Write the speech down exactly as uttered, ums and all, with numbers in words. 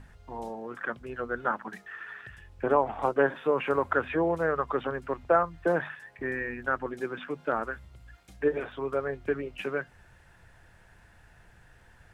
il cammino del Napoli. Però adesso c'è l'occasione, è un'occasione importante che il Napoli deve sfruttare, deve assolutamente vincere